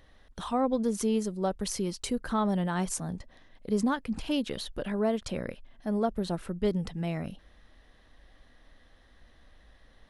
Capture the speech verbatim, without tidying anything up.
The horrible disease of leprosy is too common in Iceland. It is not contagious, but hereditary, and lepers are forbidden to marry.